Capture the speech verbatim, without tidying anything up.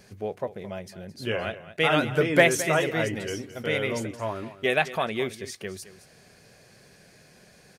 What property maintenance, yeah. right? Being like the being best in the business and being a long time. Yeah, that's kind of useless skills.